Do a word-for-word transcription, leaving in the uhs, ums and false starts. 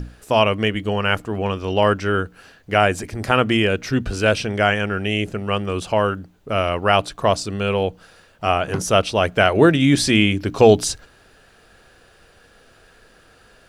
thought of maybe going after one of the larger guys that can kind of be a true possession guy underneath and run those hard uh, routes across the middle uh, and such like that. Where do you see the Colts